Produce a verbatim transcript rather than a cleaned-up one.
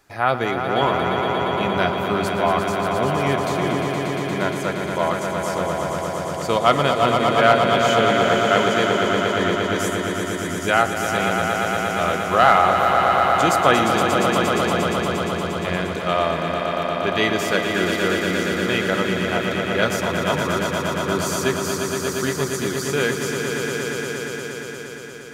have a one in that first box and only a two in that second box, and so on. So I'm going to undo that and just show you that I was able to recreate this, this exact same uh, graph just by using and um, the data set here is very easy to make. I don't even have to guess on the numbers. There's six, a frequency of six.